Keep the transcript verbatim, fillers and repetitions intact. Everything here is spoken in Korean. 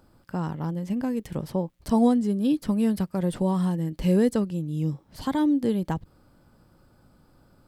라는 생각이 들어서 정원진이 정혜윤 작가를 좋아하는 대외적인 이유, 사람들이 나